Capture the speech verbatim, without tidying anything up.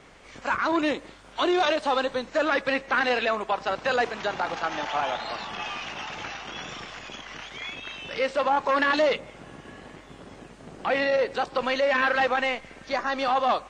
र आउने अनिवार्य छ भने पनि त्यसलाई पनि तानेर ल्याउनु पर्छ र त्यसलाई पनि जनताको सामने खडा गर्नुपर्छ। यसो भएको हुनाले अहिले जस्तो मैले यहाँहरूलाई भने कि हामी अब